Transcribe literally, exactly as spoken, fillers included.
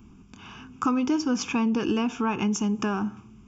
Commuters were stranded left right and centre